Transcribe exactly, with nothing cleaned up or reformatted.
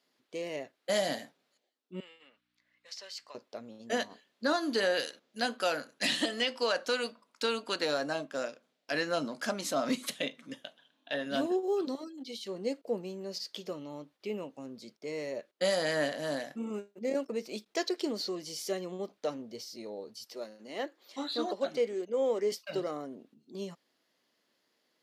で、ええ。うん、優しかったみんえ、な。なんで、なんか、猫はトル、トルコではなんか、あれなの神様みたいな、あれなんで。よう、なんでしょう、猫みんな好きだなっていうのを感じて、ええ、ええ、ええ。うん、で、なんか別に行った時もそう実際に思ったんですよ、実はね。あ、なんかホそうなんだ。テルのレストランに